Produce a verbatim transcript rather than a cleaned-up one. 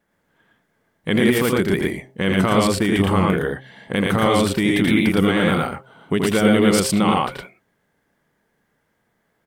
And he afflicted thee, and caused thee to hunger, and caused thee to eat the manna, which thou knewest not,